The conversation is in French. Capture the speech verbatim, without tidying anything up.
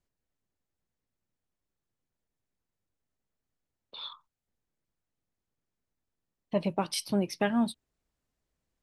Ça fait partie de ton expérience.